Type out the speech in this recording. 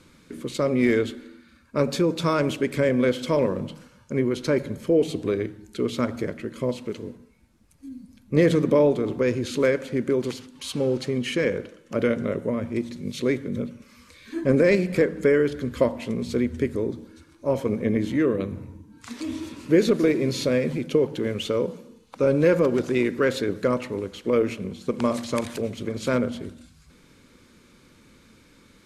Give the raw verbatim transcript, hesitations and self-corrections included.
For some years, until times became less tolerant and he was taken forcibly to a psychiatric hospital. Near to the boulders where he slept, he built a small tin shed. I don't know why he didn't sleep in it. And there he kept various concoctions that he pickled, often in his urine. Visibly insane, he talked to himself, though never with the aggressive guttural explosions that mark some forms of insanity.